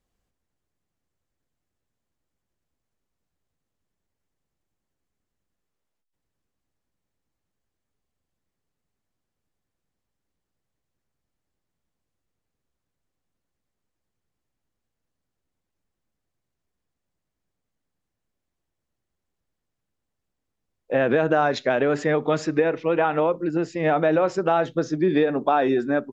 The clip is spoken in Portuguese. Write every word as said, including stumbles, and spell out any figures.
É verdade, cara. Eu, assim, eu considero Florianópolis assim, a melhor cidade para se viver no país, né?